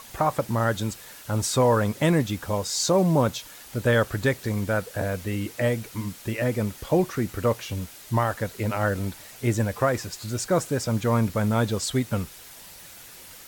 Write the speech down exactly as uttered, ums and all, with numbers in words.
profit margins and soaring energy costs so much that they are predicting that uh, the egg the egg and poultry production market in Ireland is in a crisis. To discuss this, I'm joined by Nigel Sweetman,